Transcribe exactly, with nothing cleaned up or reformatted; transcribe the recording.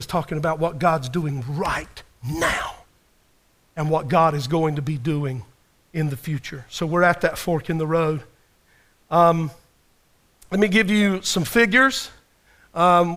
is talking about what God's doing right now and what God is going to be doing in the future. So we're at that fork in the road. Um, let me give you some figures. Um,